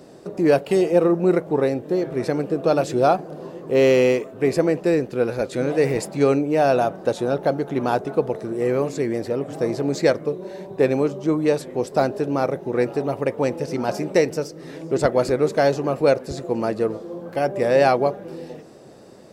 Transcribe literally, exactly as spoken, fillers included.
Actividad que es muy recurrente precisamente en toda la ciudad, eh, precisamente dentro de las acciones de gestión y adaptación al cambio climático, porque debemos evidenciar lo que usted dice muy cierto, tenemos lluvias constantes, más recurrentes, más frecuentes y más intensas, los aguaceros cada vez son más fuertes y con mayor cantidad de agua.